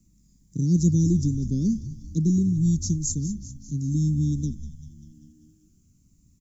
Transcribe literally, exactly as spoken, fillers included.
Rajabali Jumagoy, Adeline Wee Chin Swan, and Lee Wee Nam.